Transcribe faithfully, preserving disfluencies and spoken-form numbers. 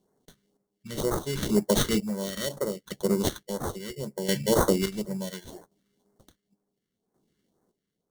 Мы заслушали последнего оратора, который выступал сегодня по вопросу о ядерном оружии.